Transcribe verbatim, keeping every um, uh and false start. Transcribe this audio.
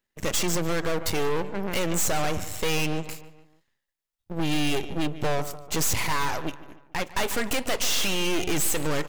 that she's a Virgo too, mm-hmm. and so I think we we both just have. We, I I forget that she is similar